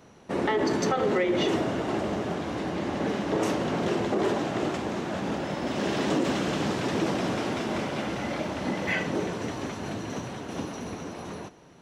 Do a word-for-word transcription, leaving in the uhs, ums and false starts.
and Tunbridge.